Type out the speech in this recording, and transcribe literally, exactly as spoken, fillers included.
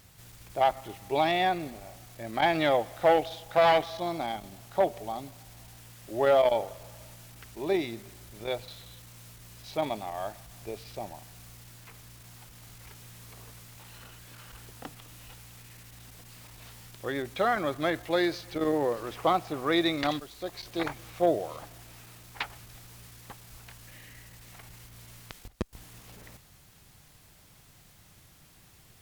Doctors Bland, Emmanuel Carlson, and Copeland will lead this seminar this summer. Will you turn with me, please, to responsive reading number sixty-four.